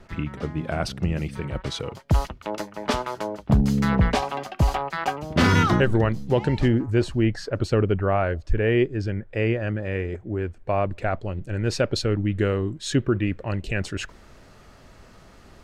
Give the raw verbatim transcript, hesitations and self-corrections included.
peek of the Ask Me Anything episode. Hey everyone, welcome to this week's episode of The Drive. Today is an A M A with Bob Kaplan, and in this episode we go super deep on cancer screening.